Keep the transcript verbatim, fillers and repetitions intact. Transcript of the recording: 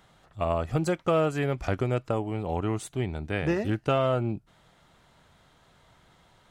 아, 현재까지는 발견했다고는 어려울 수도 있는데 네? 일단